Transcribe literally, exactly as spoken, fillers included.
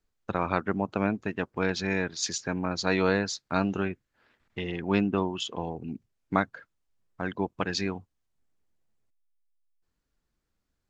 trabajar remotamente, ya puede ser sistemas iOS, Android, eh, Windows o Mac, algo parecido.